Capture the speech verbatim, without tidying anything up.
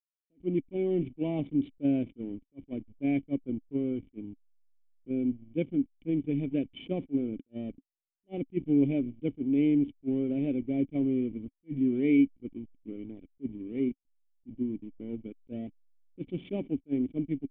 When the orange blossom special and stuff like Back Up and Push and, and different things that have that shuffle in it. Uh, a lot of people will have different names for it. I had a guy tell me it was a figure eight, but it's really not a figure eight. You do what you know, but uh, it's a shuffle thing. Some people